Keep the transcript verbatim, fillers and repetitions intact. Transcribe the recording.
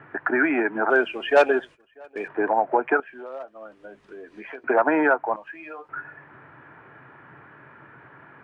escribí en mis redes sociales, este, como cualquier ciudadano, en, en, en mi gente amiga, conocidos,